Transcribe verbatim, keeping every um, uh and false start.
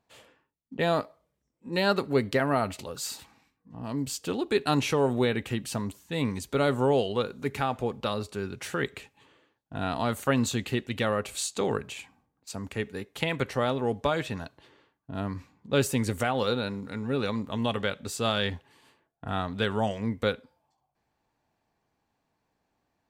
Now, now that we're garageless, I'm still a bit unsure of where to keep some things, but overall, the, the carport does do the trick. Uh, I have friends who keep the garage for storage. Some keep their camper trailer or boat in it. Um, those things are valid, and, and really, I'm, I'm not about to say um, they're wrong, but